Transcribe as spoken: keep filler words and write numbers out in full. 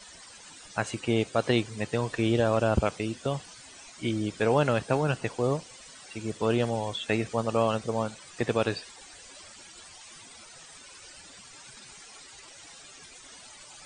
Así que Patrick, me tengo que ir ahora rapidito. Y, pero bueno, está bueno este juego. Así que podríamos seguir jugándolo en otro momento. ¿Qué te parece?